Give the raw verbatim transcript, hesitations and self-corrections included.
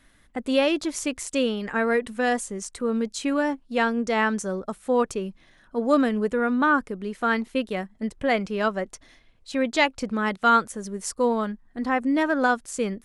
At the age of sixteen, I wrote verses to a mature young damsel of forty, a woman with a remarkably fine figure, and plenty of it. She rejected my advances with scorn, and I have never loved since.